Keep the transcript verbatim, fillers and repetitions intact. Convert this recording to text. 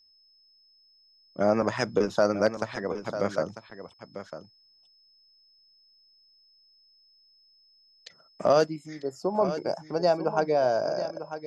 انا بحب فعلا، ده انا اكتر حاجه بحب بحبها فعلا، ده فعلا. اكتر حاجه بحبها فعلا. اه دي سي، بس هم اه مش دي سي احتمال بس يعملوا هم حاجه مش احتمال يعملوا حاجه